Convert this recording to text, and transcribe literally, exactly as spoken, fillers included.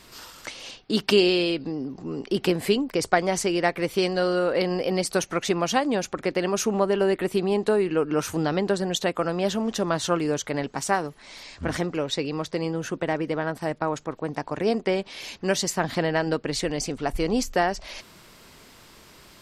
Y que, y que, en fin, que España seguirá creciendo en, en estos próximos años, porque tenemos un modelo de crecimiento y lo, los fundamentos de nuestra economía son mucho más sólidos que en el pasado. Por ejemplo, seguimos teniendo un superávit de balanza de pagos por cuenta corriente, no se están generando presiones inflacionistas.